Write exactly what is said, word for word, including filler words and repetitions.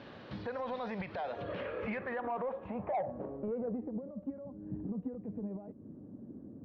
Tenemos unas invitadas. Si yo te llamo a dos chicas y ellas dicen, bueno, quiero, no quiero que se me vaya.